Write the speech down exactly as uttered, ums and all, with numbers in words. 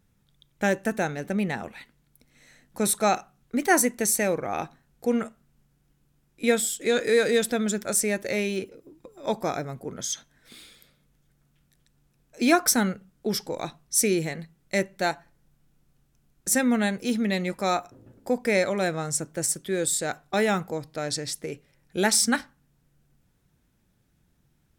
Tai tätä mieltä minä olen. Koska mitä sitten seuraa, kun jos, jos tämmöiset asiat ei olekaan aivan kunnossa? Jaksan uskoa siihen, että semmoinen ihminen, joka kokee olevansa tässä työssä ajankohtaisesti läsnä,